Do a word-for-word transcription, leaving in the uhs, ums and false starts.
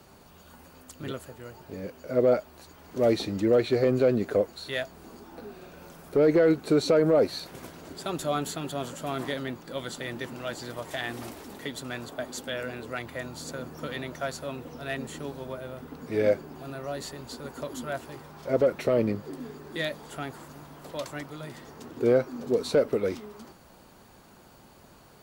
Middle of February. Yeah. How about racing? Do you race your hens and your cocks? Yeah. Do they go to the same race? Sometimes. Sometimes I try and get them in, obviously in different races if I can. Keep some hens back, spare hens, rank hens to put in in case I'm an hen short or whatever. Yeah. When they're racing, so the cocks are happy. How about training? Yeah, train quite frequently. Yeah. What, separately?